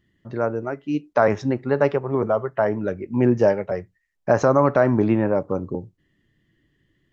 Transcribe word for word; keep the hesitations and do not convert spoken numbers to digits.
दिला देना कि टाइम से निकले, ताकि अपन को वहाँ पे टाइम लगे, मिल जाएगा टाइम। ऐसा ना हो टाइम मिल ही नहीं रहा अपन को।